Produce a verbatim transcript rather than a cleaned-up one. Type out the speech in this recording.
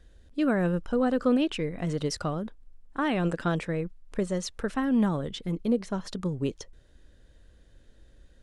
You are of a poetical nature, as it is called. I, on the contrary, possess profound knowledge and inexhaustible wit.